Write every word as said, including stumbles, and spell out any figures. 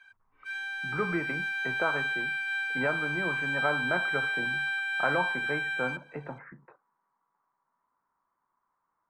Blueberry est arrêté et amené au général McLaughlin alors que Grayson est en fuite.